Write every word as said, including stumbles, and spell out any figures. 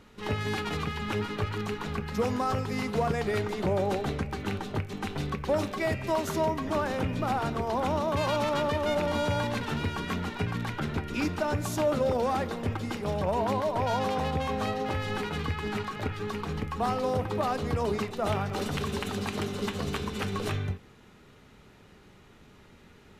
Yo maldigo al enemigo, porque todos somos hermanos y tan solo hay un Dios para los payos y los gitanos.